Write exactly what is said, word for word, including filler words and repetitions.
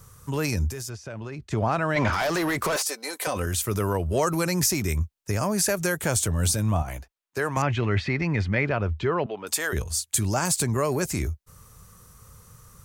Assembly and disassembly to honoring highly requested new colors for their award-winning seating, they always have their customers in mind. Their modular seating is made out of durable materials to last and grow with you.